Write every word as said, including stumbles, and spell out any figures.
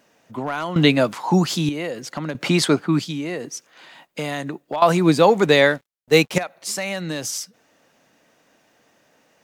grounding of who he is, coming to peace with who he is. And while he was over there, they kept saying this